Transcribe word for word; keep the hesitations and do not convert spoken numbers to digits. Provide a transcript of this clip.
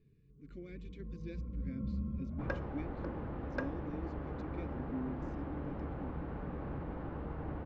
The coadjutor possessed perhaps as much wit as all those put together who were assembled at the court.